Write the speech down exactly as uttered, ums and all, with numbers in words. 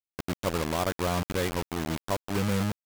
We covered a lot of ground today. Hopefully we helped women